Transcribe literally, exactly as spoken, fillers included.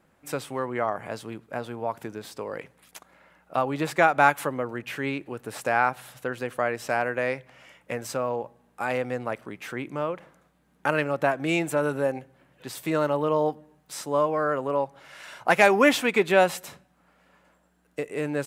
That's us where we are as we as we walk through this story. Uh, we just got back from a retreat with the staff Thursday, Friday, Saturday, and so I am in like retreat mode. I don't even know what that means other than just feeling a little slower, a little, like I wish we could just, in this